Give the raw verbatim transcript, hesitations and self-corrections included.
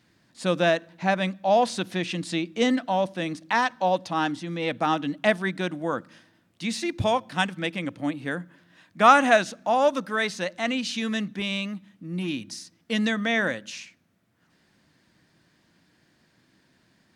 so that having all sufficiency in all things at all times, you may abound in every good work. Do you see Paul kind of making a point here? God has all the grace that any human being needs in their marriage.